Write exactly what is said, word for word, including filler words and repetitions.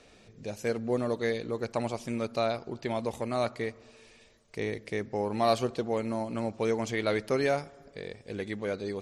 de hacer bueno lo que lo que estamos haciendo estas últimas dos jornadas, que, que, que por mala suerte pues no, no hemos podido conseguir la victoria. Eh, el equipo, ya te digo,